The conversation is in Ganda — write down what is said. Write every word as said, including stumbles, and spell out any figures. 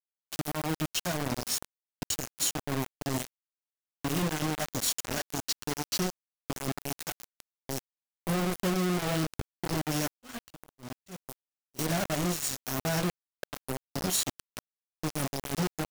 Era abayizi abaali